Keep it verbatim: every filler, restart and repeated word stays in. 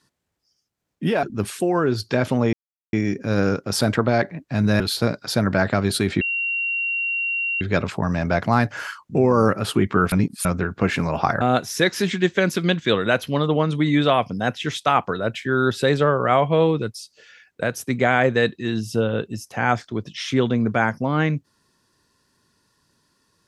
Yeah, the four is definitely a, a center back, and then a center back, obviously, if you, you've got a four-man back line or a sweeper, so they're pushing a little higher. Uh, six is your defensive midfielder. That's one of the ones we use often. That's your stopper. That's your Cesar Araujo. That's that's the guy that is uh, is tasked with shielding the back line.